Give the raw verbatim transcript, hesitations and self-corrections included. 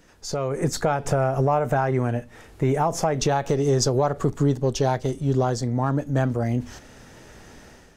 So it's got uh, a lot of value in it. The outside jacket is a waterproof breathable jacket utilizing Marmot membrane.